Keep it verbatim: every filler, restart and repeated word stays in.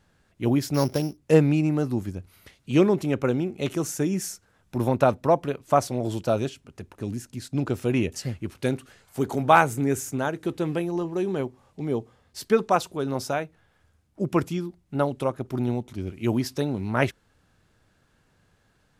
Eu isso não tenho a mínima dúvida. E eu não tinha para mim é que ele saísse por vontade própria, faça um resultado deste, até porque ele disse que isso nunca faria. Sim. E, portanto, foi com base nesse cenário que eu também elaborei o meu. O meu. Se Pedro Passos Coelho não sai, o partido não o troca por nenhum outro líder. Eu isso tenho mais...